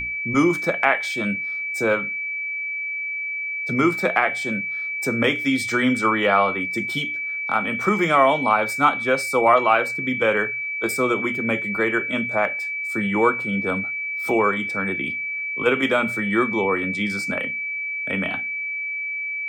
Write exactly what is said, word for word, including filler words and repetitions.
move to action to to move to action to make these dreams a reality, to keep um, improving our own lives, not just so our lives could be better, but so that we can make a greater impact for your kingdom for eternity. Let it be done for your glory in Jesus' name. Amen.